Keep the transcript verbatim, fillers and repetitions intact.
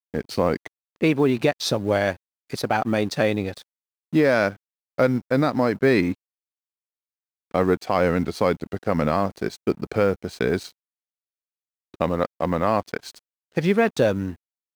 It's like... Even when you get somewhere, it's about maintaining it. Yeah, and, and that might be I retire and decide to become an artist, but the purpose is I'm an, I'm an artist. Have you read um,